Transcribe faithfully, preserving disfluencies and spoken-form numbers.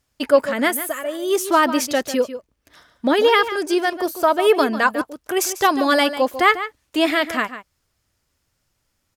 को खाना साह्रै स्वादिष्ट थियो। मैले आफ्नो जीवनको सबैभन्दा उत्कृष्ट मलाई कोफ्टा त्यहाँ खाएँ।